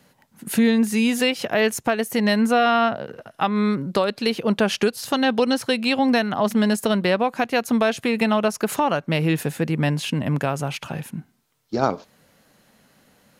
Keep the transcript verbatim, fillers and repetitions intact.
Fühlen Sie sich als Palästinenser am deutlich unterstützt von der Bundesregierung? Denn Außenministerin Baerbock hat ja zum Beispiel genau das gefordert, mehr Hilfe für die Menschen im Gazastreifen. Ja,